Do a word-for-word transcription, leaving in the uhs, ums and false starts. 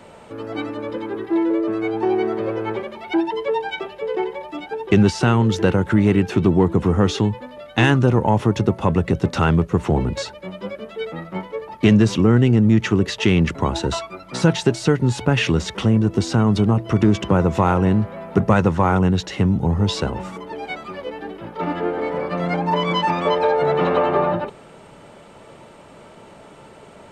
In the sounds that are created through the work of rehearsal and that are offered to the public at the time of performance. In this learning and mutual exchange process, such that certain specialists claim that the sounds are not produced by the violin, but by the violinist him or herself.